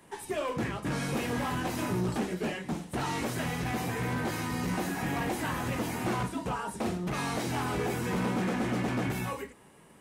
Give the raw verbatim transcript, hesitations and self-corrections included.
Let's go around, tell me what you want to do. Take it back, tell me say that thing. Like something, I'm so possible.